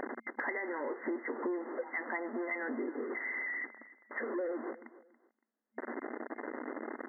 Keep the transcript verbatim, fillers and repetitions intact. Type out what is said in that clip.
からの推測な感じなので、それ